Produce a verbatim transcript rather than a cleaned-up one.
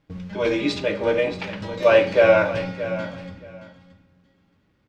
the way they used to make a living, like, uh, like uh,